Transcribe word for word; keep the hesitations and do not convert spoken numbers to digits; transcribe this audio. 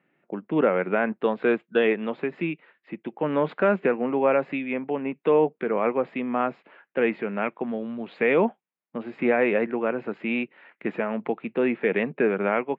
cultura, ¿verdad? Entonces, de, no sé si, si tú conozcas de algún lugar así bien bonito, pero algo así más tradicional como un museo. No sé si hay, hay lugares así que sean un poquito diferentes, ¿verdad? Algo